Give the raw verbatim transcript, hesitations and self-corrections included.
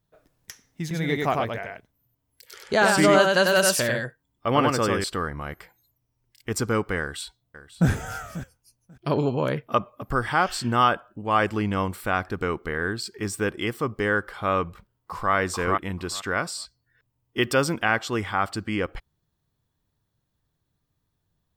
he's, he's going to get caught, caught like that. that. Yeah, See, no, that, that, that's, that's fair. I want to tell, tell you a story, Mike. It's about bears. Bears. Oh, boy. A, a perhaps not widely known fact about bears is that if a bear cub cries out in distress, it doesn't actually have to be a